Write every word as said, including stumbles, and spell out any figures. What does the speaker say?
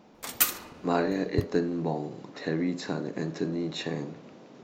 Marie Ethel Bong Terry Tan and Anthony Chen